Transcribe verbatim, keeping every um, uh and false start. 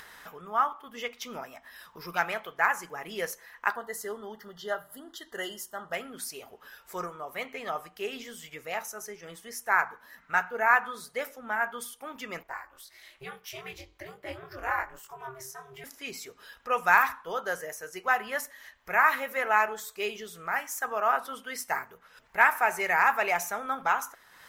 no Alto do Jequitinhonha. O julgamento das iguarias aconteceu no último dia vinte e três, também no Cerro. Foram noventa e nove queijos de diversas regiões do estado, maturados, defumados, condimentados. E um time de trinta e um jurados com uma missão difícil: provar todas essas iguarias para revelar os queijos mais saborosos do estado. Para fazer a avaliação não basta